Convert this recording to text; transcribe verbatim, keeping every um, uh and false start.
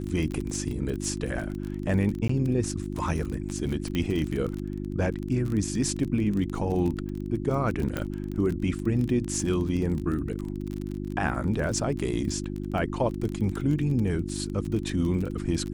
vacancy in its stare, and an aimless violence in its behavior that irresistibly recalled the gardener who had befriended Sylvie and Bruno. And as I gazed, I caught the concluding notes of the tune of his